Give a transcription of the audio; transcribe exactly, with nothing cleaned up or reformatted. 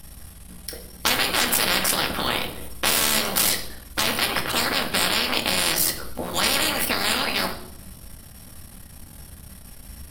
I think that's an excellent point. And I think part of betting is waiting through your